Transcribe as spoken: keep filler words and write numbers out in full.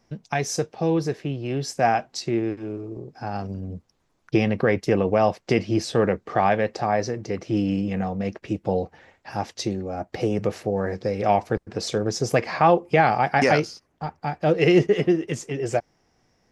I suppose if he used that to um, gain a great deal of wealth, did he sort of privatize it? Did he, you know, make people have to uh, pay before they offer the services? Like how? Yeah, I, yes. I, I, I, I is, is that